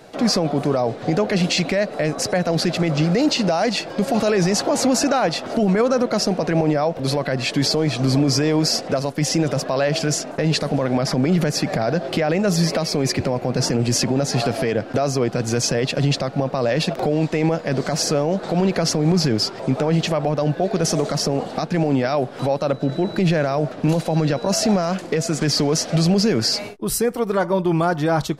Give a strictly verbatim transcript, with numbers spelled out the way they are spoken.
instituição cultural. Então o que a gente quer é despertar um sentimento de identidade do fortalezense com a sua cidade, por meio da educação patrimonial, dos locais de instituições, dos museus, das oficinas, das palestras. A gente está com uma programação bem diversificada, que além das visitações que estão acontecendo de segunda a sexta-feira, das oito às dezessete, a gente está com uma palestra com um tema educação, comunicação e museus. Então a gente vai abordar um pouco dessa educação patrimonial voltada para o público em geral, numa forma de aproximar essas pessoas dos museus. O Centro Dragão do Mar de Arte e